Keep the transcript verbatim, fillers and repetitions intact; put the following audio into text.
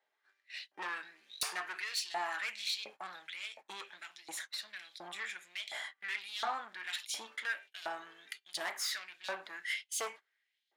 Le, la blogueuse l'a rédigé en anglais et en barre de description, bien entendu, je vous mets le lien de l'article euh, en direct sur le blog de cette